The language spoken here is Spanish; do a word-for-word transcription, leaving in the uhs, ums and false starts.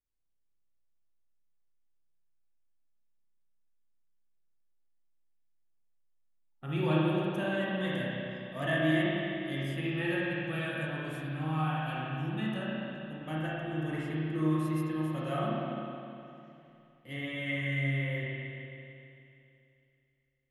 A mí igual me gusta el metal. Ahora bien, el heavy metal después evolucionó a- al nu metal con bandas como por ejemplo System of a Down. Eh,